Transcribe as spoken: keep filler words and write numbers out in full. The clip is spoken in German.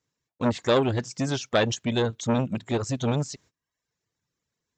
Und ich glaube, du hättest diese beiden Spiele zumin mit Girassi zumindest